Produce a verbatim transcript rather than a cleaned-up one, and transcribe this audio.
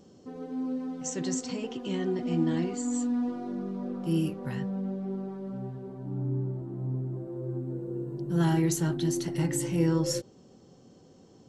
So just take in a nice deep breath. Allow yourself just to exhale